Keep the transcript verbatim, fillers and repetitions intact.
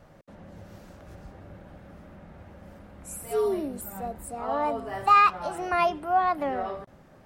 See, said Sarah, that is my brother.